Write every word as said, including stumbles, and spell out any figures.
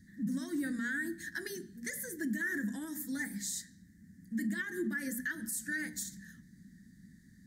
blow your mind? I mean, this is the God of all flesh, the God who by his outstretched